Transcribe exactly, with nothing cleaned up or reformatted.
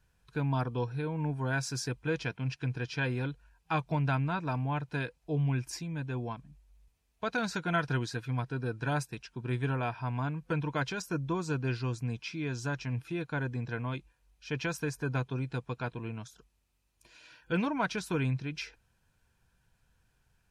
că Mardoheu nu vroia să se plece atunci când trecea el, a condamnat la moarte o mulțime de oameni. Poate însă că n-ar trebui să fim atât de drastici cu privire la Haman, pentru că această doză de josnicie zace în fiecare dintre noi și aceasta este datorită păcatului nostru. În urma acestor intrigi,